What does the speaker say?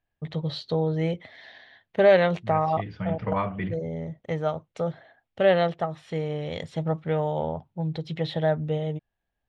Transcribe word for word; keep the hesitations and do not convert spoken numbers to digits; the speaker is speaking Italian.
molto costosi, però in Beh realtà, sì, sono ehm, introvabili. se esatto, però in realtà se se proprio, punto, ti piacerebbe